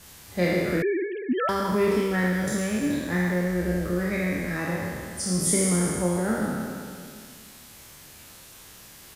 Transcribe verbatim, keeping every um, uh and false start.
Hey, uh, waiting management, and then we can go ahead and add some cinnamon powder.